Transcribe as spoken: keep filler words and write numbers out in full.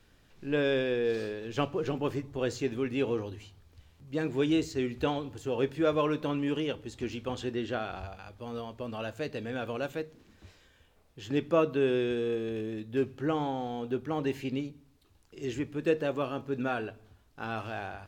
Le... J'en, j'en profite pour essayer de vous le dire aujourd'hui. Bien que vous voyez, c'est eu le temps, ça aurait pu avoir le temps de mûrir, puisque j'y pensais déjà pendant, pendant la fête et même avant la fête. Je n'ai pas de, de, plan, de plan défini et je vais peut-être avoir un peu de mal à, à,